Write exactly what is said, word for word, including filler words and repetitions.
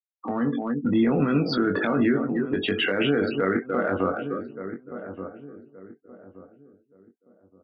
point, the omens will tell you that your treasure is buried forever.